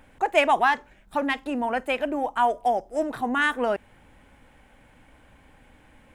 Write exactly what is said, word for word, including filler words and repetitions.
ก็เจ๊บอกว่าเขานัดกี่โมงแล้วเจ๊ก็ดูเอาโอบอุ้มเขามากเลย